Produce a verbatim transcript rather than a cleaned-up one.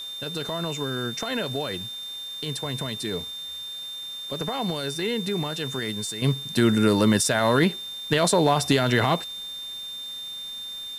that the Cardinals were trying to avoid in twenty twenty-two. But the problem was they didn't do much in free agency due to the limited salary. They also lost DeAndre Hopkins.